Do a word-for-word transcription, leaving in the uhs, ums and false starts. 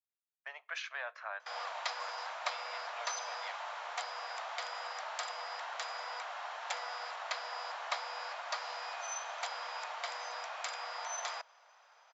Wenig Beschwertheit. Wie läuft's bei dir?